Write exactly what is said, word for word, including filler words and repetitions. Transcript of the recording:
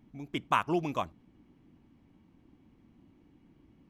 มึงปิดปากลูกมึงก่อน